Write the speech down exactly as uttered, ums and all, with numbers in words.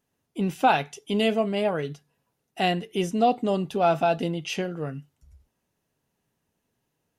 In fact, he never married, and is not known to have had any children.